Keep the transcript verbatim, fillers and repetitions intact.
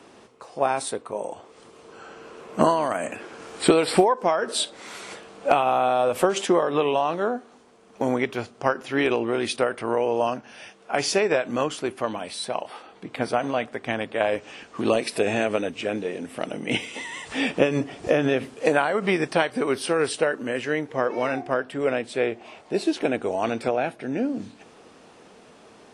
classical. All right. So there's four parts. Uh, the first two are a little longer. When we get to part three, it'll really start to roll along. I say that mostly for myself, because I'm like the kind of guy who likes to have an agenda in front of me. and and if and I would be the type that would sort of start measuring part one and part two, and I'd say, this is going to go on until afternoon.